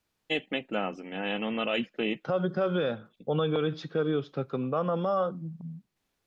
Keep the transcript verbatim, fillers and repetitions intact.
etmek lazım ya. Yani onları ayıklayıp Tabii tabii. Ona göre çıkarıyoruz takımdan ama